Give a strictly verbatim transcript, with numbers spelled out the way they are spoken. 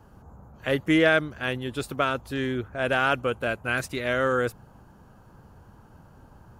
eight p m and you're just about to head out, but that nasty error is